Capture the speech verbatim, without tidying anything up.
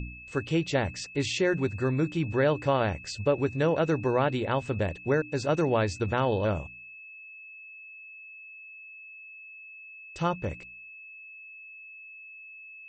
for K H X, is shared with Gurmukhi Braille K X but with no other Bharati alphabet, where, as otherwise the vowel O. Topic.